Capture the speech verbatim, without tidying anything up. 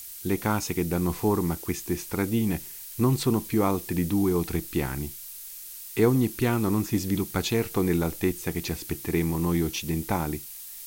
Le case che danno forma a queste stradine non sono più alte di due o tre piani, e ogni piano non si sviluppa certo nell'altezza che ci aspetteremmo noi occidentali,